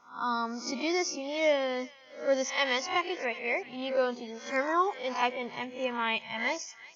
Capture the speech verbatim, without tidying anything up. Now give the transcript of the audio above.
Um, to do this, you need to, for this M S package right here, you need to go into the terminal and type in npmi ms